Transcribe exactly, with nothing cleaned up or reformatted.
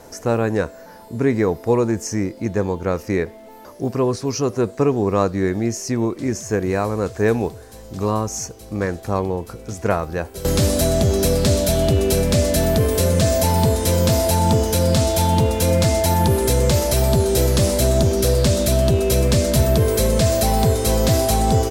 staranja, brige o porodici i demografije. Upravo slušate prvu radio emisiju iz serijala na temu Glas mentalnog zdravlja.